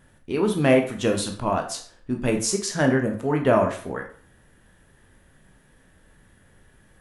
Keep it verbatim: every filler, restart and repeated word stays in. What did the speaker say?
It was made for Joseph Potts, who paid six hundred forty dollars for it.